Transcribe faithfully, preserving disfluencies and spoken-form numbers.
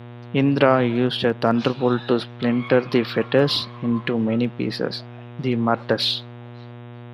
Indra used a thunderbolt to splinter the fetus into many pieces, the martyrs.